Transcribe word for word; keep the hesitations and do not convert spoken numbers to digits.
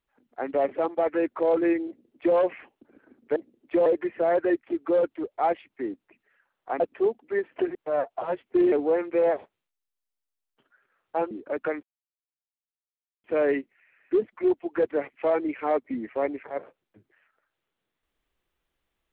and uh, somebody calling Geoff. Then Joy decided to go to Ashpit. And I took this to uh, Ashpit. I went there, and I can say this group will get a funny happy, funny happy.